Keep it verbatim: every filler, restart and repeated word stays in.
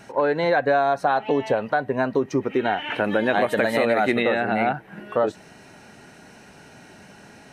Oh, ini ada satu jantan dengan tujuh betina. Jantannya cross nah, texel kayak gini ya. Cross.